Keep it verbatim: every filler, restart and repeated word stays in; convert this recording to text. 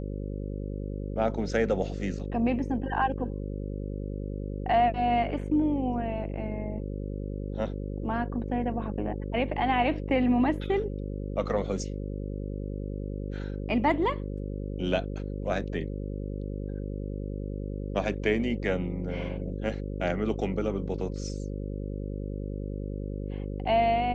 معكم سيد أبو حفيظة. كان بيلبس نضاره ارجل. آه اسمه آه ها. معكم سيد ابو حفيظة. عرفت انا عرفت الممثل. أكرم حسني. البدلة. لا، واحد تاني. واحد تاني كان آه، هيعملوا قنبلة بالبطاطس. آه